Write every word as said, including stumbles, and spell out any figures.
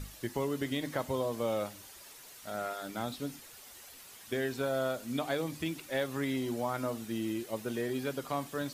Before we begin, a couple of uh, uh, announcements. There's a no. I don't think every one of the of the ladies at the conference